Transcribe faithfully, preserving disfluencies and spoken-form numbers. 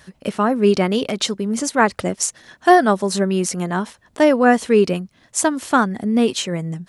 If I read any, it shall be Missus Radcliffe's. Her novels are amusing enough. They are worth reading. Some fun and nature in them.